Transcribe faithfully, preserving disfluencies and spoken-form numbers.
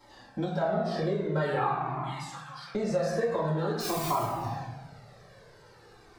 notamment chez les Mayas et surtout chez les Aztèques en Amérique centrale.